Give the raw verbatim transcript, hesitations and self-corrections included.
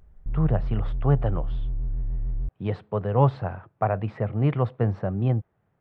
duras y los tuétanos, y es poderosa para discernir los pensamientos